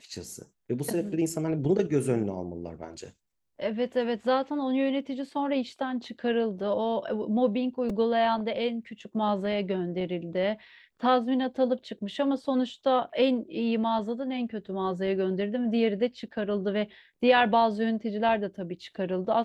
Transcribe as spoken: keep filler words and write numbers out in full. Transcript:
açıkçası. Ve bu sebeple de insanlar hani bunu da göz önüne almalılar bence. Evet, evet, zaten o yönetici sonra işten çıkarıldı. O e, mobbing uygulayan da en küçük mağazaya gönderildi. Tazminat alıp çıkmış ama sonuçta en iyi mağazadan en kötü mağazaya gönderildi mi? Diğeri de çıkarıldı ve diğer bazı yöneticiler de tabii çıkarıldı.